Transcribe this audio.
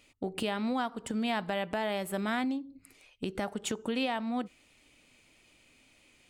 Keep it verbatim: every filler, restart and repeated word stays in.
Ukiamua kutumia barabara ya zamani, itakuchukulia muda